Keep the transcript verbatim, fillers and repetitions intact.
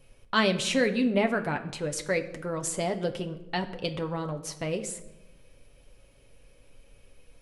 "I am sure you never got into a scrape," the girl said, looking up into Ronald's face.